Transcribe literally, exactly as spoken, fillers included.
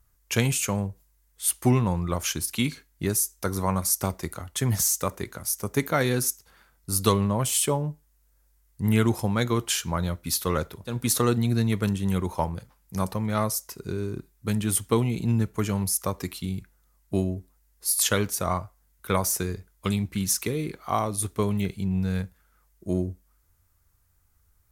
częścią wspólną dla wszystkich jest tak zwana statyka. Czym jest statyka? Statyka jest zdolnością nieruchomego trzymania pistoletu. Ten pistolet nigdy nie będzie nieruchomy, natomiast y, będzie zupełnie inny poziom statyki u strzelca klasy olimpijskiej, a zupełnie inny u